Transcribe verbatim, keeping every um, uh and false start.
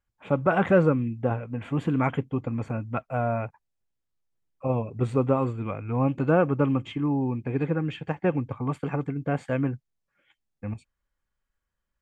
فبقى كذا من ده، من الفلوس اللي معاك التوتال مثلا بقى. اه بالظبط، ده قصدي بقى، اللي هو انت ده بدل ما تشيله انت كده كده مش هتحتاجه، انت خلصت الحاجات اللي انت عايز تعملها. يعني مثلا